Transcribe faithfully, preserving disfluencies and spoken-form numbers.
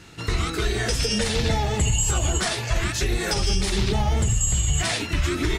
Hey, did you hear?